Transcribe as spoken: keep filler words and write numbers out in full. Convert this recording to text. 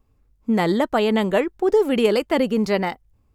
நல்ல பயணங்கள் புது விடியலைத் தருகின்றன.